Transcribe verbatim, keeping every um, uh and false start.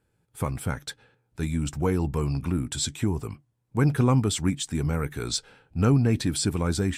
Fun fact, they used whalebone glue to secure them. When Columbus reached the Americas, no native civilization